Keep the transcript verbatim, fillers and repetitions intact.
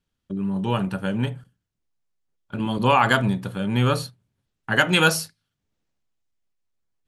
الموضوع، انت فاهمني. الموضوع عجبني، انت فاهمني، بس عجبني بس.